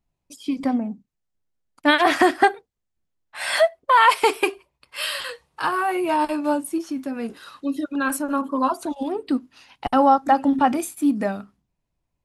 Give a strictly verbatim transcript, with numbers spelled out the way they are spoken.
Assisti também. Ai, ai, eu vou assistir também. Um filme nacional que eu gosto muito é o Auto da Compadecida.